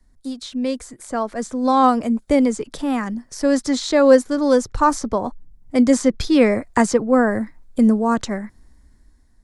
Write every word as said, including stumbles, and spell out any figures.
Each makes itself as long and thin as it can, so as to show as little as possible, and disappear, as it were, in the water.